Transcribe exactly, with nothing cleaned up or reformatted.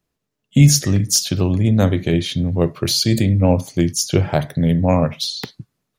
East leads to the Lee Navigation where proceeding north leads to Hackney Marshes.